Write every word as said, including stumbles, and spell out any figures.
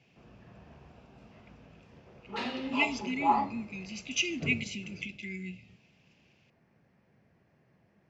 Я из дороги, застучали двигатель двухлитровый.